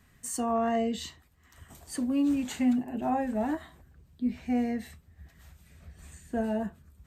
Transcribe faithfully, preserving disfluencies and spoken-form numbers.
side. So when you turn it over, you have the